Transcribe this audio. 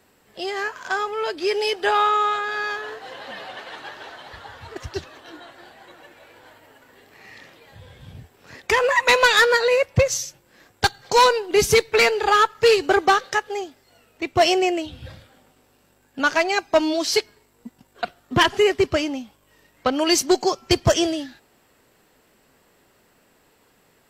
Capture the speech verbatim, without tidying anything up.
Ya Allah, gini dong. Karena memang analitis, tekun, disiplin, rapi, berbakat nih. Tipe ini nih. Makanya pemusik berarti tipe ini. Penulis buku tipe ini.